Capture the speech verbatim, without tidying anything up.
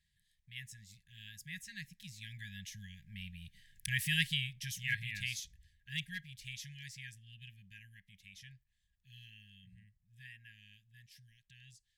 Manson is, uh, is Manson, I think he's younger than Sherratt, maybe. But I feel like he just yeah, reputation. He I think reputation-wise, he has a little bit of a better reputation um, mm-hmm. than uh, than Sherratt does.